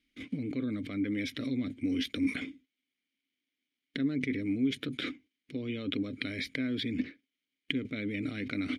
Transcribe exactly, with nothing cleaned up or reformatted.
on koronapandemiasta omat muistomme. Tämän kirjan muistot pohjautuvat lähes täysin työpäivien aikana